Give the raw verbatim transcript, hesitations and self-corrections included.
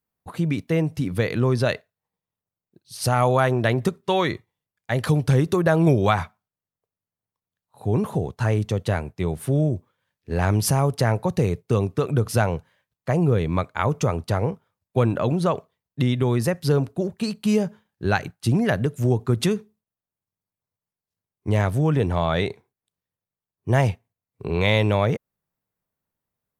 khi bị tên thị vệ lôi dậy. Sao anh đánh thức tôi? Anh không thấy tôi đang ngủ à? Khốn khổ thay cho chàng tiểu phu. Làm sao chàng có thể tưởng tượng được rằng cái người mặc áo choàng trắng, quần ống rộng, đi đôi dép rơm cũ kỹ kia lại chính là đức vua cơ chứ? Nhà vua liền hỏi, này, nghe nói